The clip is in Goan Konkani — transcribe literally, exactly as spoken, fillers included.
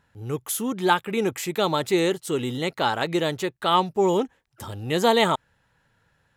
नकसूद लांकडी नक्षीकामाचेर चलिल्लें कारागिरांचें काम पळोवन धन्य जालें हांव.